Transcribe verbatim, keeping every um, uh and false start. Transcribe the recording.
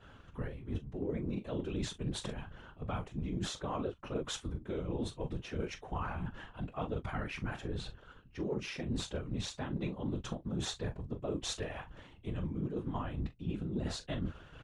Graeme is boring the elderly spinster about new scarlet cloaks for the girls of the church choir and other parish matters. George Shenstone is standing on the topmost step of the boat stair, in a mood of mind even less em.